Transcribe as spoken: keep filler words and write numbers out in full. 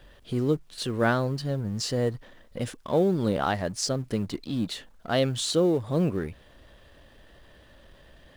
He looked around him and said, "If only I had something to eat. I am so hungry."